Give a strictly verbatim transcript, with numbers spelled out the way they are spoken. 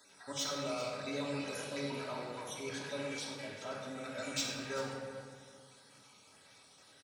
وإن شاء الله اليوم الاثنين أو في خلال الأسبوع القادم نمشي اليوم